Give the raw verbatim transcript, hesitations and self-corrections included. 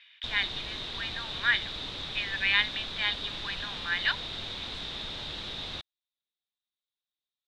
que alguien es bueno o malo. ¿Es realmente alguien bueno o malo?